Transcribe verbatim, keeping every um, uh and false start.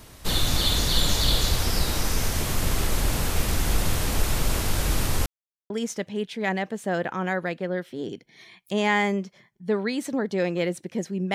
Released a Patreon episode on our regular feed. And the reason we're doing it is because we